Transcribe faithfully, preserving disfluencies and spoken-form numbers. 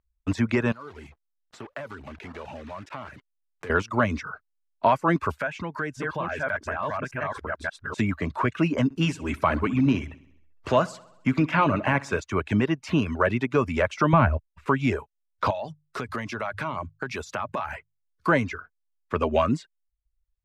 ones who get in early so everyone can go home on time. There's Grainger, offering professional-grade supplies backed by product experts so you can quickly and easily find what you need. Plus, you can count on access to a committed team ready to go the extra mile for you. Call, click Grainger dot com, or just stop by. Grainger, for the ones